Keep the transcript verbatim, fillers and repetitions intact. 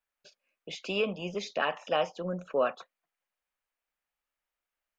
bestehen diese Staatsleistungen fort.